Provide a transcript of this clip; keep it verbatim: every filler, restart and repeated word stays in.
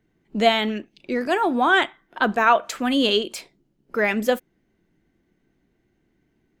then you're going to want about twenty-eight grams of